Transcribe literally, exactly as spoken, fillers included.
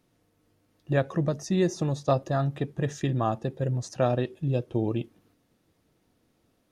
Le acrobazie sono state anche pre-filmate per mostrare gli attori.